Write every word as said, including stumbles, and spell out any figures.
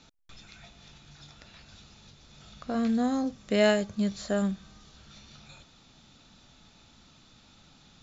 канал пятница